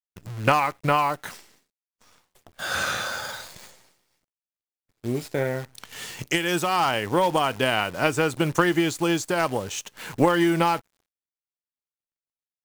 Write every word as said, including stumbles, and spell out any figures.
Knock, knock. Who's there? It is I, Robot Dad, as has been previously established. Were you not